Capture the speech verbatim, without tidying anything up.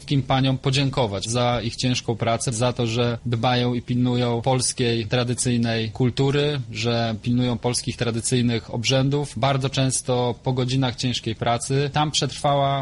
wszystkim paniom podziękować za ich ciężką pracę, za to, że dbają i pilnują polskiej tradycyjnej kultury, że pilnują polskich tradycyjnych obrzędów. Bardzo często po godzinach ciężkiej pracy tam przetrwała